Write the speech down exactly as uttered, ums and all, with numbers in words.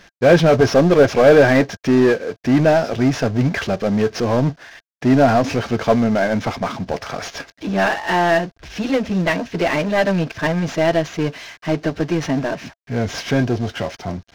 Ja, ist eine besondere Freude, heute die Dina Rieser-Winkler bei mir zu haben. Dina, herzlich willkommen im Einfach machen Podcast. Ja, äh, vielen, vielen Dank für die Einladung. Ich freue mich sehr, dass ich heute bei dir sein darf. Ja, es ist schön, dass wir es geschafft haben.